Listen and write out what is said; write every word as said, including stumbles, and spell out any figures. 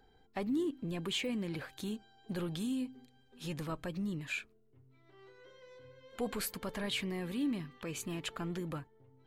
Одни необычайно легки, другие едва поднимешь. Попусту потраченное время, поясняет Шкандыба,